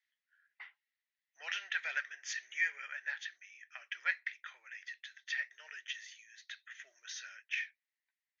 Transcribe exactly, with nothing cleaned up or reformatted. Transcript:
Modern developments in neuroanatomy are directly correlated to the technologies used to perform research.